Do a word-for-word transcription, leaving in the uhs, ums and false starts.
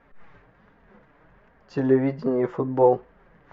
телевидение и футбол